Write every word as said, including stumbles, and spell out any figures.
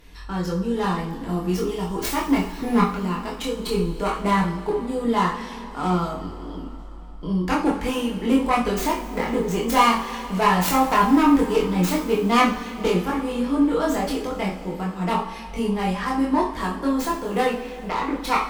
Ờ, giống như là, ờ, ví dụ như là hội sách này, Ừm. hoặc là các chương trình tọa đàm cũng như là, ờ, ừm, các cuộc thi liên quan tới sách đã được diễn ra. Và sau tám năm thực hiện Ngày sách Việt Nam để phát huy hơn nữa giá trị tốt đẹp của văn hóa đọc, thì ngày hai mươi mốt tháng tư sắp tới đây đã được chọn